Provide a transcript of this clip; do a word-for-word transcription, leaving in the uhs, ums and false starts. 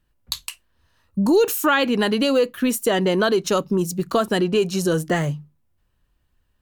Good Friday na the day wey Christian dem no dey chop meat because na the day Jesus die.